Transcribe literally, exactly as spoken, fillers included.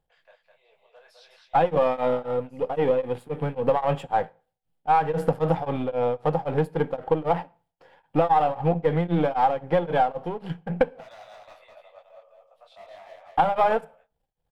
ايوه ايوه ايوه، بس سيبك منه، ده ما عملش حاجه. قعد يا اسطى، فتحوا ال... فتحوا الهيستوري بتاع كل واحد، لقوا على محمود جميل على الجاليري على طول. انا بقى يا اسطى